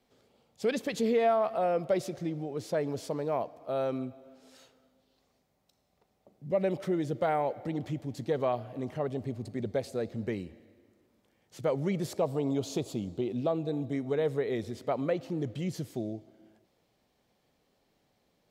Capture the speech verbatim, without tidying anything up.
So in this picture here, um, basically what we're saying was summing up. Um, Run Them Crew is about bringing people together and encouraging people to be the best that they can be. It's about rediscovering your city, be it London, be it whatever it is. It's about making the beautiful